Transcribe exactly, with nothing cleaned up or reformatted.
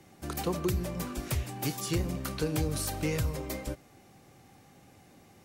Кто был и тем, кто не успел.